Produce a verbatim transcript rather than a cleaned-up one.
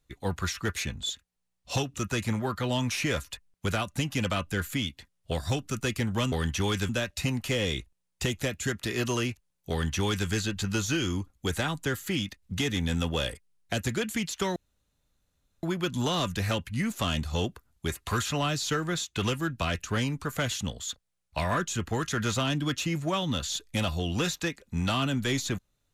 or prescriptions. Hope that they can work a long shift without thinking about their feet, or hope that they can run or enjoy the, that ten K, take that trip to Italy, or enjoy the visit to the zoo without their feet getting in the way. At the Good Feet store, we would love to help you find hope with personalized service delivered by trained professionals. Our arch supports are designed to achieve wellness in a holistic, non-invasive